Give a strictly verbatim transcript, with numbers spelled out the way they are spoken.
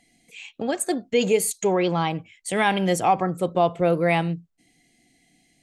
And what's the biggest storyline surrounding this Auburn football program?